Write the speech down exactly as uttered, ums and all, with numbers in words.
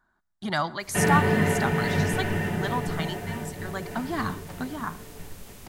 You know, like stocking stuffers, just like little tiny things that you're like, oh yeah, oh yeah.